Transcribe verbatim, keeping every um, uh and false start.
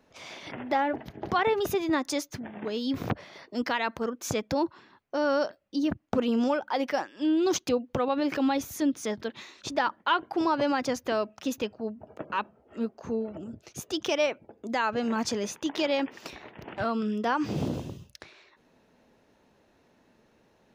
Dar pare mi se din acest wave în care a apărut setul, uh, e primul, adică nu știu, probabil că mai sunt seturi. Și da, acum avem această chestie cu, a, cu stickere, da, avem acele stickere, um, da.